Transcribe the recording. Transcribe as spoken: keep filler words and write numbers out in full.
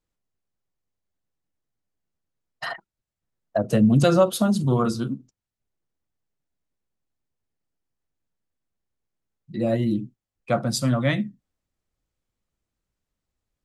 É, tem muitas opções boas, viu? E aí, já pensou em alguém?